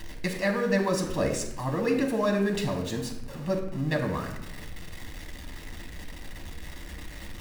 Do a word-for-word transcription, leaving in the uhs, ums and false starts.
If ever there was a place utterly devoid of intelligence, but never mind.